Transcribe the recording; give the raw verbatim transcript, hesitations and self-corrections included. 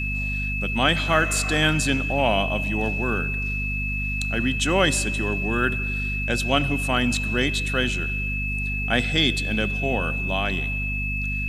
But my heart stands in awe of your word. I rejoice at your word as one who finds great treasure. I hate and abhor lying.